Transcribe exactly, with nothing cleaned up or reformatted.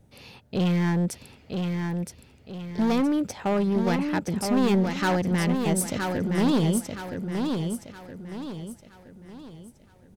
And, and, and let me tell you what happened to me and how it manifested for me.